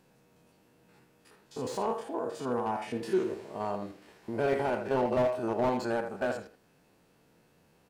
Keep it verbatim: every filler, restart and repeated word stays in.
So soft forests are an option too. Um, then I kind of build up to the ones that have the best